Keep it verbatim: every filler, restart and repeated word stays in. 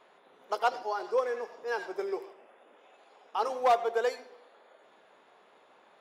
dhaqan oo aan doonayno inaan bedelno anigu waa bedelay